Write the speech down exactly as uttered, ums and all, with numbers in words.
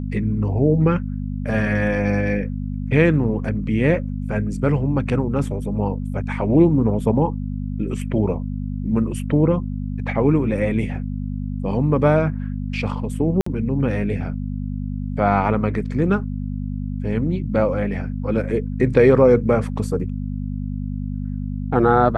ان هما آه كانوا انبياء، فبالنسبه لهم هم كانوا ناس عظماء، فتحولوا من عظماء لاسطوره، من اسطوره اتحولوا الى الهه. فهم بقى شخصوهم ان هم الهه، فعلى ما جت لنا فاهمني بقوا الهه. ولا إيه؟ انت ايه رايك بقى في القصه دي؟ انا